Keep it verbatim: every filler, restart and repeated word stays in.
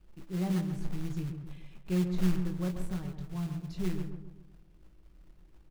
Lemon squeezy. Go to the website one two.